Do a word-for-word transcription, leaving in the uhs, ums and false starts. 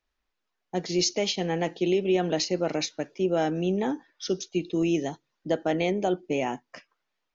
Existeixen en equilibri amb la seva respectiva amina substituïda, depenent del pH.